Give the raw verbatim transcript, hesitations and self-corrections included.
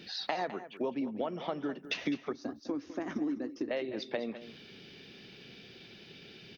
average will be one hundred two percent. So a family that today is paying